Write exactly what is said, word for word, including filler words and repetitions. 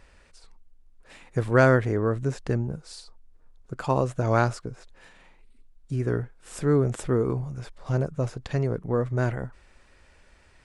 If rarity were of this dimness, the cause thou askest, either through and through this planet thus attenuate were of matter,